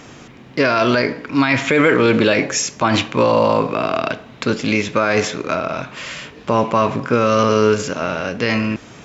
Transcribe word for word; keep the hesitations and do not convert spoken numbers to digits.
Yeah, like my favorite will be like SpongeBob, uh, Totally Spies, uh, Powerpuff Girls, uh, then